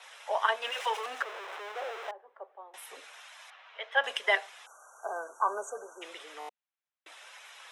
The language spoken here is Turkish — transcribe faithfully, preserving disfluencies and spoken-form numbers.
O annemin babamın kafasında o sayfa kapansın. E tabii ki de e, anlaşabildiğim birinin